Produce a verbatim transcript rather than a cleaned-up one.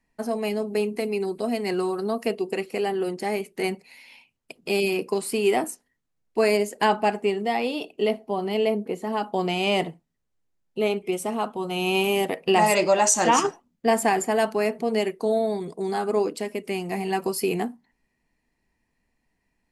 más o menos veinte minutos en el horno que tú crees que las lonchas estén eh, cocidas, pues a partir de ahí les pones, le empiezas a poner, le empiezas a poner Le la agregó la salsa. salsa. La salsa la puedes poner con una brocha que tengas en la cocina